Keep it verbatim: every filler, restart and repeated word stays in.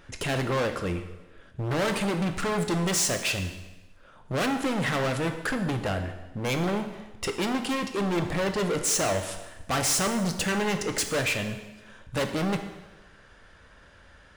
categorically, nor can it be proved in this section. One thing, however, could be done, namely, to indicate in the imperative itself, by some determinate expression, that in the